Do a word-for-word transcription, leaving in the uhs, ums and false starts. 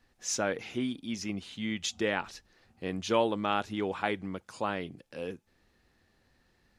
So he is in huge doubt. And Joel Amati or Hayden McLean, uh,